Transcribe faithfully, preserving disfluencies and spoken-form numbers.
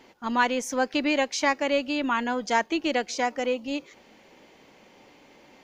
हमारी स्व की भी रक्षा करेगी, मानव जाति की रक्षा करेगी।